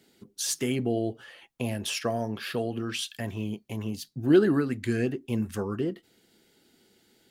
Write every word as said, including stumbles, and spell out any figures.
stable and strong shoulders, and he and he's really really good inverted.